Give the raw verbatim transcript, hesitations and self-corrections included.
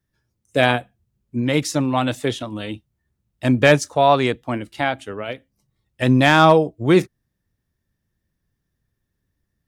that makes them run efficiently, embeds quality at point of capture, right? And now with